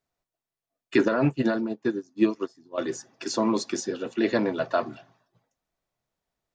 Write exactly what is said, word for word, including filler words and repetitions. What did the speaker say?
Quedarán finalmente desvíos residuales, que son los que se reflejan en la tabla.